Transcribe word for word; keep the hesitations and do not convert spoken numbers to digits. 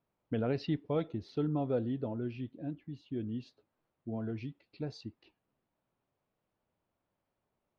Mais la réciproque est seulement valide en logique intuitionniste ou en logique classique.